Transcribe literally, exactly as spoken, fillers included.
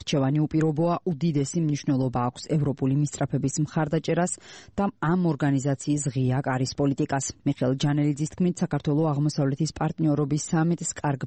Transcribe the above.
რჩევანი უპირობოა, უდიდესი მნიშვნელობა აქვს ევროპული მისწრაფების მხარდაჭერას და ამ ორგანიზაციის ღია კარის პოლიტიკას. მიხეილ ჯანელიძის თქმით, საქართველოს აღმოსავლეთის პარტნიორობის სამიტს კარგ